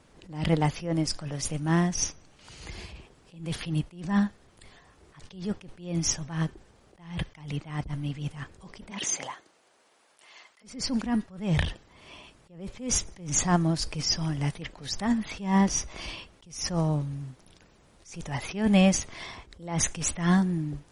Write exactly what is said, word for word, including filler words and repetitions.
las relaciones con los demás. En definitiva, aquello que pienso va a dar calidad a mi vida o quitársela. Ese es un gran poder. Y a veces pensamos que son las circunstancias, que son situaciones las que están